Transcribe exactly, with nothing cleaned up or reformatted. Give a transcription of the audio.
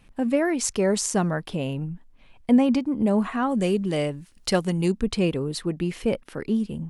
A very scarce summer came, and they didn't know how they'd live till the new potatoes would be fit for eating.